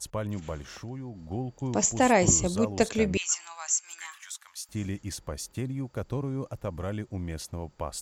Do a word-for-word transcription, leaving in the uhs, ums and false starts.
спальню большую, гулкую, Постарайся, пустую будь так любезен у вас меня. В стиле и с постелью, которую отобрали у местного пастора.